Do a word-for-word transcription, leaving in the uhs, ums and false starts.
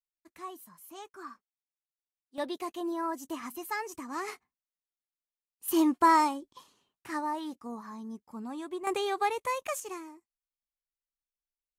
海藻聖子。呼びかけに応じて馳せ参じたわ。先輩、可愛い後輩にこの呼び名で呼ばれたいかしら。